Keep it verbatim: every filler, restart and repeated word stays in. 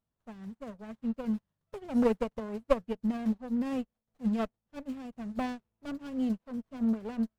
Sáng giờ Washington, tức là mười giờ tối giờ Việt Nam hôm nay, Chủ nhật hai mươi hai tháng ba năm hai nghìn không trăm mười lăm.